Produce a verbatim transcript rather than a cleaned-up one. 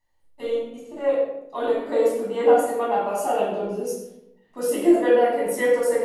te hice o le que estudié la semana pasada, entonces, pues sí que es verdad que en ciertos